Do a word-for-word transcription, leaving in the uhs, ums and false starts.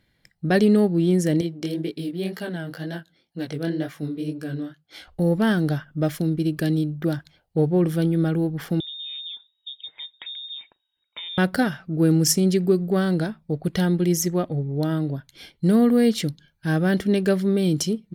balina obuyinza n'eddembe ebyenkanankana nga tebannafumbiriganwa oba nga bafumbiriganiddwa oba oluvannyuma lw'obufumu. Amaka gwe musingi gw'eggwanga okutambulizibwa obuwangwa, n'olwekyo abantu ne gavumenti